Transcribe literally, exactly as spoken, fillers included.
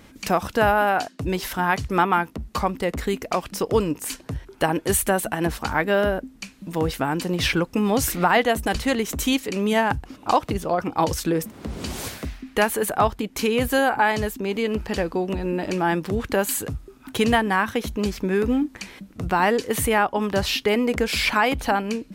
Tochter mich fragt, Mama, kommt der Krieg auch zu uns? Dann ist das eine Frage, wo ich wahnsinnig schlucken muss, weil das natürlich tief in mir auch die Sorgen auslöst. Das ist auch die These eines Medienpädagogen in, in meinem Buch, dass Kinder Nachrichten nicht mögen, weil es ja um das ständige Scheitern